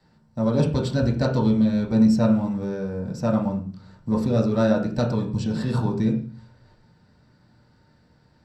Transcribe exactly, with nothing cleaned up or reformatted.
אבל יש פה את שני הדיקטטורים, בני סלמון וסלמון ואופיר אזולאי, הדיקטטורים פה שהכריחו אותי.